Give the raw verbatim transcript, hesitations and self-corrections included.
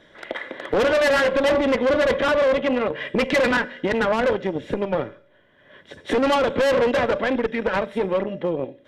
ஒருதலை காலத்துல இருந்து இன்னைக்கு ஒருதலை காதல் வரைக்கும் நிக்கிறேன்னா என்ன வாழ வச்சது சினிமா. சினிமாவோட பேர் வந்து அதை பயன்படுத்தி அரசியல் வரும் போகும்.